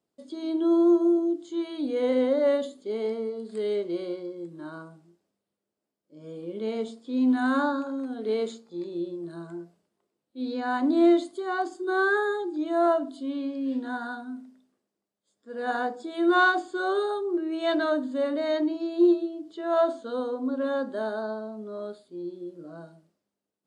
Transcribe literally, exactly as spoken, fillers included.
Ținuci ește zelena, ei leștina, leștina, ja nešťastná dievčina. Stratila som vienok zelený, čo som rada nosila.